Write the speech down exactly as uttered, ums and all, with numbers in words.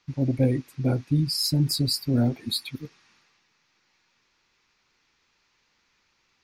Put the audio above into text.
for debate about these senses throughout history.